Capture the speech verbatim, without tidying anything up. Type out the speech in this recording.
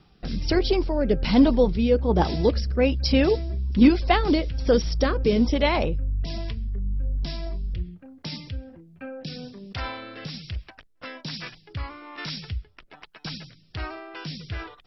Searching for a dependable vehicle that looks great too? You found it, so stop in today.